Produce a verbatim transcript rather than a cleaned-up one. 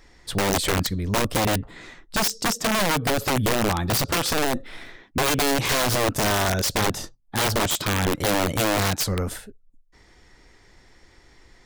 It's where these joints can be located. Just just tell me what goes through your mind. Just a person that maybe hasn't uh, spent as much time in, in that sort of